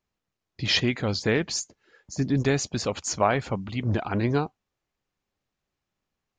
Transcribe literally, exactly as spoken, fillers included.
Die Shaker selbst sind indes bis auf zwei verbliebene Anhänger